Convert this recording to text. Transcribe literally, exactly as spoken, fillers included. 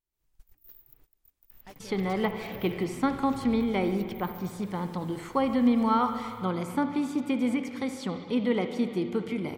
Quelques cinquante mille laïcs participent à un temps de foi et de mémoire dans la simplicité des expressions et de la piété populaire.